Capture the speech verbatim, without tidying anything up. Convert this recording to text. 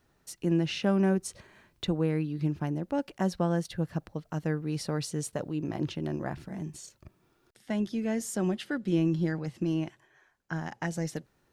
in the show notes to where you can find their book, as well as to a couple of other resources that we mention and reference. Thank you guys so much for being here with me. Uh, as I said,